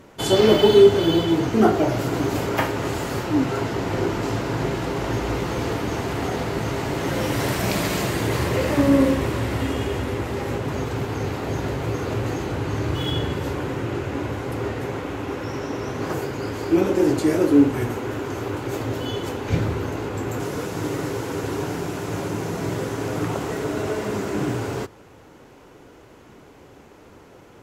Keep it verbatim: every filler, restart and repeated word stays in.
Sasa kwa hiyo kuna kata. Mana tadi cihara zoom pena.